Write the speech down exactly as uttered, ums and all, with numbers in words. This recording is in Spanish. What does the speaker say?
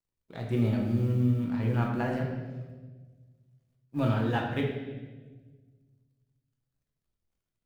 Ahí tiene un, hay una playa. Bueno, la, pri-